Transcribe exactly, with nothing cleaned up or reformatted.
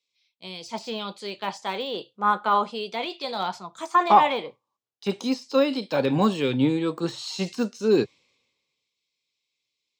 えー写真を追加したり、マーカーを引いたりっていうのがその重ねらあ、れる。テキストエディターで文字を入力しつつ、